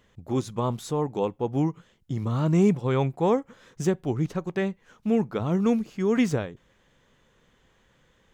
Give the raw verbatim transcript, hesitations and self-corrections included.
গুজবাম্পছৰ গল্পবোৰ ইমানেই ভয়ংকৰ যে পঢ়ি থাকোঁতে মোৰ গাৰ নোম শিয়ৰি যায়।